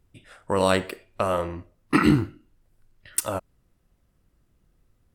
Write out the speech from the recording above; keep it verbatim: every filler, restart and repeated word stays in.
or like um, uh,